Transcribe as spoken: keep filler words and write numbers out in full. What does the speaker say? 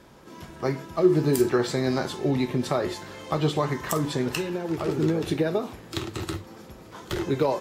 They overdo the dressing and that's all you can taste. I just like a coating. Here now we put the meal together. We've got